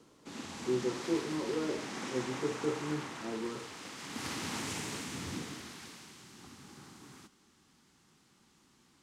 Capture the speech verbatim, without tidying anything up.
Is the food not right? Or because serve me, I will.